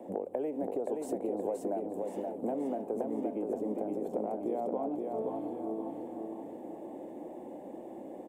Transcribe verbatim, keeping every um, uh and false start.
Elég neki az oxigén, vagy nem. Nem ment ez mindig így az intenzív terápiában.